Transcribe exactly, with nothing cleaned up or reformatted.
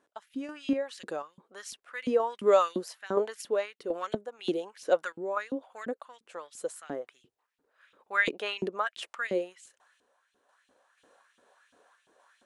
A few years ago, this pretty old rose found its way to one of the meetings of the Royal Horticultural Society, where it gained much praise.